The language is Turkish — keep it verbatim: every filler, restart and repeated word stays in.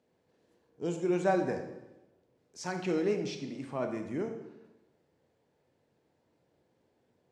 Özgür Özel de sanki öyleymiş gibi ifade ediyor.